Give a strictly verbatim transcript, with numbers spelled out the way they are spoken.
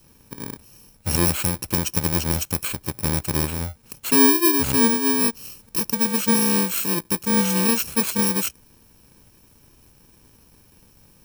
Mas eu acho que temos cada vez mais toxicidade na natureza. Sim, sim. E cada vez mais patologias relacionadas